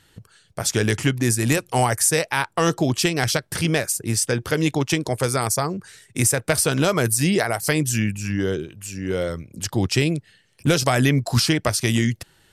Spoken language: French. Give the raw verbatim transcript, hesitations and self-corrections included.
Parce que le Club des élites ont accès à un coaching à chaque trimestre. Et c'était le premier coaching qu'on faisait ensemble. Et cette personne-là m'a dit, à la fin du, du, euh, du, euh, du coaching, là, je vais aller me coucher parce qu'il y a eu